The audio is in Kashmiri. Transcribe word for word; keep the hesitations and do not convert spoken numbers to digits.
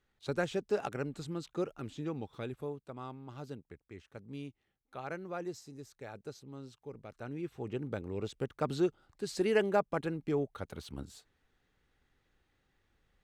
سدہَ شیتھ تہٕ اکنمتس منٛز کٔر أمۍ سٕنٛدٮ۪و مُخٲلِفو تمام محاذن پٮ۪ٹھ پیش قدمی، کارن والیس سٕنٛدِس قیادتس منٛز کوٚر برطانوی فوجن بنگلورس پٮ۪ٹھ قبضہٕ، تہٕ سری رنگاپٹم پیوٚو خطرس منٛز۔